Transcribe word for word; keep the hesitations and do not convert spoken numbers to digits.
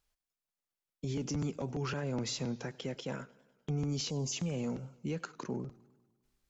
"Jedni oburzają się tak jak ja, inni się śmieją, jak król."